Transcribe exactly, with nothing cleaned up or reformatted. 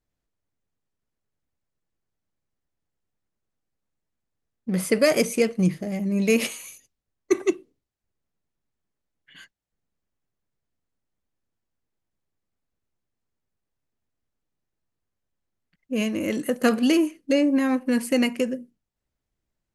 بس بائس يا ابني، فيعني ليه؟ يعني ال- طب ليه ليه نعمل في نفسنا كده؟